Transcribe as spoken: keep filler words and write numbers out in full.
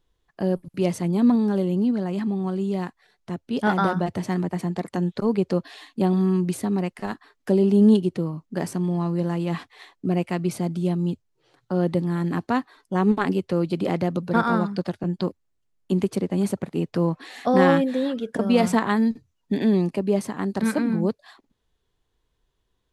eh, biasanya mengelilingi wilayah Mongolia, tapi ada Heeh. batasan-batasan tertentu gitu yang bisa mereka kelilingi gitu. Gak semua wilayah mereka bisa diami eh, dengan apa lama gitu. Jadi ada beberapa Heeh. waktu tertentu. Inti ceritanya seperti itu. Oh, Nah, intinya gitu. kebiasaan mm-mm, kebiasaan Mm-mm. tersebut